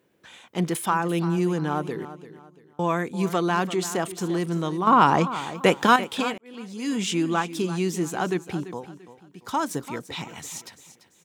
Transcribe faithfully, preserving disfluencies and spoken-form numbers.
and defiling you and others. Or you've allowed yourself to live in the lie that God can't really use you like He uses other people because of your past.